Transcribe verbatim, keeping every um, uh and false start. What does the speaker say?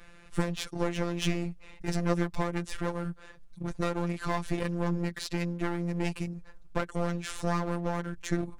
French L'Orangerie is another potted thriller, with not only coffee and rum mixed in during the making, but orange flower water too.